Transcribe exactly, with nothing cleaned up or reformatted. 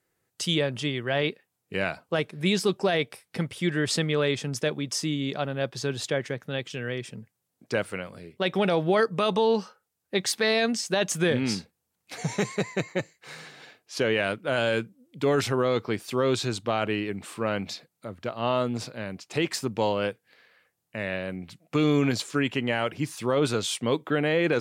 T N G, right? Yeah. Like, these look like computer simulations that we'd see on an episode of Star Trek The Next Generation. Definitely. Like when a warp bubble expands, that's this. Mm. So yeah, uh, Dors heroically throws his body in front of D'Ann's and takes the bullet, and Boone is freaking out. He throws a smoke grenade as